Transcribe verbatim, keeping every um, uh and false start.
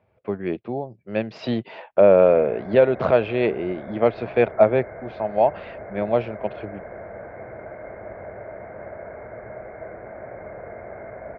polluer et tout, même si, heu, il y a le trajet et il va se faire avec ou sans moi, mais au moins je ne contribue